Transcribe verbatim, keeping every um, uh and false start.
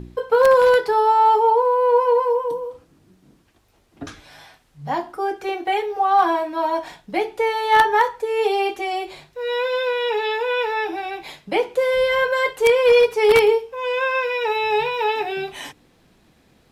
Bako timbe mwana, bete ya matiti, mm-hmm. Bete ya matiti.